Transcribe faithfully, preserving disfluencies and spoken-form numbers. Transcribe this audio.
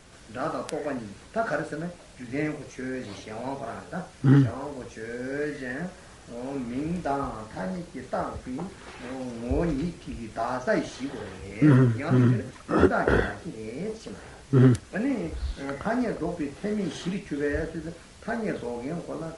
다다 뽑아니 다 가르스면 주변고 주지 샤왕바라다 샤왕고 주지 어 민당 타니기 땅비 어 모니기 다사이 시고에 양이 다다기 치마 아니 타니에 높이 태미 시리 주변에서 타니에 속에 거나